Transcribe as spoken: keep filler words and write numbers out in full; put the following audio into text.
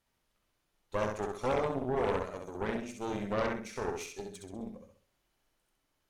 Doctor Colin Warren of the Rangeville United Church in Toowoomba.